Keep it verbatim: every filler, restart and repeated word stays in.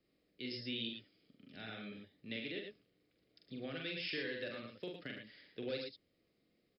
is the um, negative. You want to make sure that on the footprint, the white